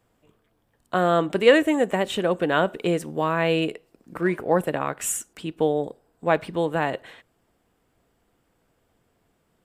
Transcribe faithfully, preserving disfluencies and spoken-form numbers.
Um, but the other thing that that should open up is why Greek Orthodox people, why people that